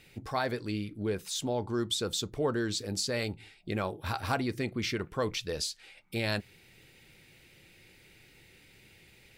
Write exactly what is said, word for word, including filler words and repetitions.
privately with small groups of supporters and saying, you know, how do you think we should approach this? And